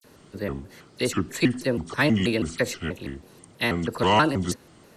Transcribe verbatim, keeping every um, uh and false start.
them. They should treat them kindly and affectionately. And the Quran